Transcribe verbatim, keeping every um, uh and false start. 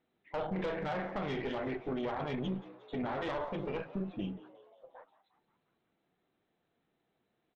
Auch mit der Kneifzange gelang es Juliane nicht, den Nagel aus dem Brett zu ziehen.